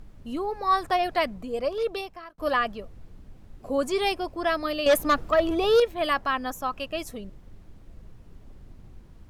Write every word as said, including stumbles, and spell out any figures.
यो मल त एउटा धेरै बेकारको लाग्यो। खोजिरहेको कुरा मैले यसमा कहिल्यै फेला पार्न सकेकै छुइनँ।